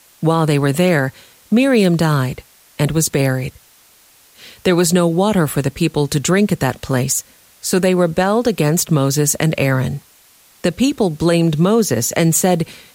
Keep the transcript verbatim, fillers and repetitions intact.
While they were there, Miriam died and was buried. There was no water for the people to drink at that place, so they rebelled against Moses and Aaron. The people blamed Moses and said,